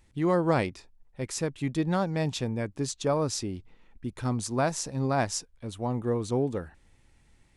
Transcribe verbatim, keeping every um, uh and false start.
You are right, except you did not mention that this jealousy becomes less and less as one grows older.